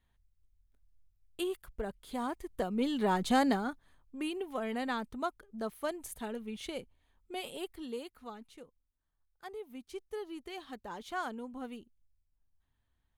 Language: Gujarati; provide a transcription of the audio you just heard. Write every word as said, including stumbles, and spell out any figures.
એક પ્રખ્યાત તમિલ રાજાના બિન વર્ણનાત્મક દફન સ્થળ વિશે મેં એક લેખ વાંચ્યો અને વિચિત્ર રીતે હતાશા અનુભવી.